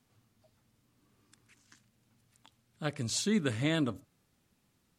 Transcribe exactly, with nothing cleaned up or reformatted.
I can see the hand of